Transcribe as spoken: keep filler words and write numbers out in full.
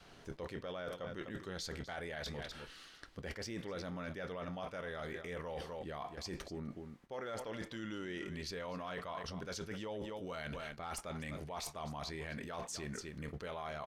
Ja toki pelaajat, jotka ykkösessäkin pärjäisi, mutta mut ehkä siinä tulee semmoinen tietynlainen materiaaliero. Ja, ja sitten kun, kun porilaiset oli tylyi, niin se on aika, sun pitäisi jotenkin joukkueen päästä niinku vastaamaan siihen jatsin niinku pelaaja